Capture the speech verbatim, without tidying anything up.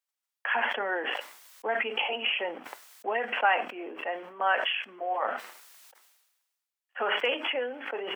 customers, reputation, website views, and much more. So stay tuned for these